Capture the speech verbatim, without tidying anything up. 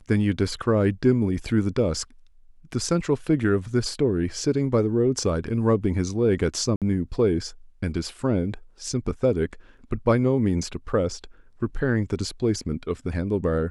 Then you descry dimly through the dusk the central figure of this story sitting by the roadside and rubbing his leg at some new place, and his friend, sympathetic, but by no means depressed, repairing the displacement of the handlebar.